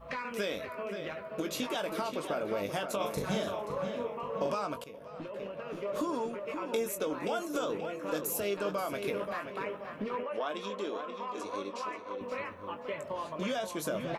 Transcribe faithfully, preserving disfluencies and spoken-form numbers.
thing, which he got accomplished, by the way, hats off to him, Obamacare. Who is the one vote that saved Obamacare? Why did he do it? Because he hated truth. You ask yourself,